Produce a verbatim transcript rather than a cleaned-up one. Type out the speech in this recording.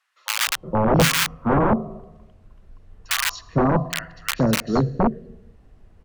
Task characteristics.